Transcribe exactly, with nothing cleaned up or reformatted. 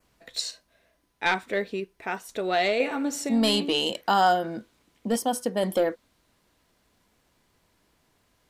after he passed away, I'm assuming? Maybe. Um, this must have been therapy.